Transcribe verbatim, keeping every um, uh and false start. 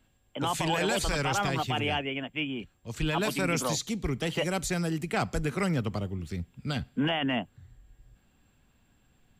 Ο Φιλελεύθερος τα έχει πάρει άδεια για να φύγει. Ο Φιλελεύθερος της Κύπρου τα έχει γράψει αναλυτικά. Πέντε χρόνια το παρακολουθεί. Ναι, ναι. ναι.